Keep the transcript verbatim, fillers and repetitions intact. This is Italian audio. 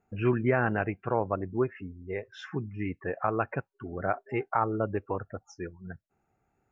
Giuliana ritrova le due figlie sfuggite alla cattura e alla deportazione.